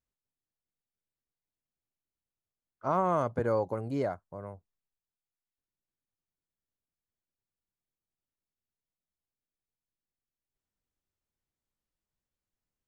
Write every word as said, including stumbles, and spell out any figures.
Ah, pero con guía, ¿o no?